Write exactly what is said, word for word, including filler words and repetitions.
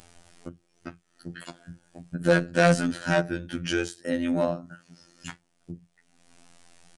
That doesn't happen to just anyone.